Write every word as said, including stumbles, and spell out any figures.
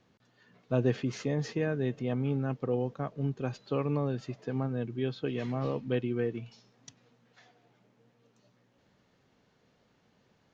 La deficiencia de tiamina provoca un trastorno del sistema nervioso llamado beriberi.